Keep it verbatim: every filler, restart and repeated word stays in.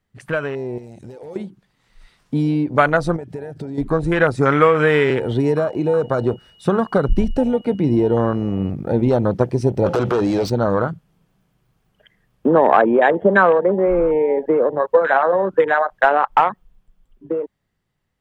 extra de, de hoy y van a someter a estudio y consideración lo de Riera y lo de Payo. ¿Son los cartistas lo que pidieron eh, vía nota que se trata el pedido, senadora? No, ahí hay senadores de, de honor colorado de la bancada A, de